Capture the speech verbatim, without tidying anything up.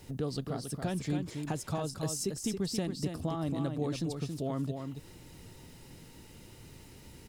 bills across, bills across the, country, the country has caused, has caused a sixty percent decline, decline in abortions, in abortions performed, performed